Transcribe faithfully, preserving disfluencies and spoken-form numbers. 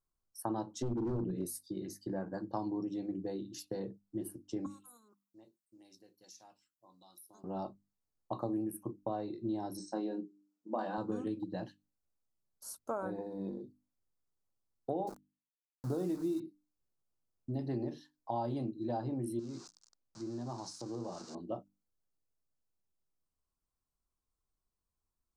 Sanatçı biliyordu eski eskilerden. Tamburi Cemil Bey, işte Mesut Cemil, Hmm. Ne- Necdet Yaşar, ondan sonra Akagündüz Kutbay, Niyazi Sayın, bayağı Hı, böyle gider. süper. Ee, o böyle bir, ne denir? Ayin, ilahi müziği dinleme hastalığı vardı onda.